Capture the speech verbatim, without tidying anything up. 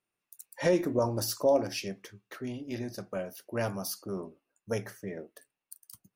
Haig won a scholarship to Queen Elizabeth Grammar School, Wakefield.